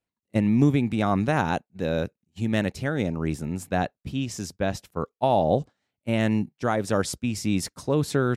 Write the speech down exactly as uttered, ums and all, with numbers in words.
And moving beyond that, the humanitarian reasons that peace is best for all and drives our species closer